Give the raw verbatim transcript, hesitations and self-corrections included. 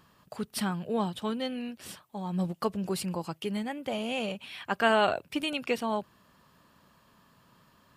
고창. 우와, 저는 어, 아마 못 가본 곳인 것 같기는 한데 아까 피디님께서